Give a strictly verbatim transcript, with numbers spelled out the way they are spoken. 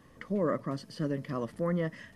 tore across Southern California